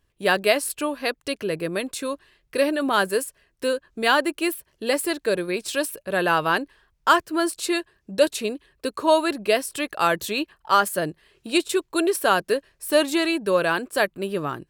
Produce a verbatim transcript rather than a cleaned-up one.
یا گیسٹروہیپٹک لِگامٮ۪نٹ چھُ کرٛیٚہنہٕ مازَس تہٕ میادٕ کِس لیسر کرویچرس رلاوان اتھ منٛز چھِ دۄچھنۍ تہٕ کھووُر گیسٹرک آرٹری آسان یہِ چھُ کُنہِ ساتہٕ سرجری دوران ژٹنہٕ یِوان۔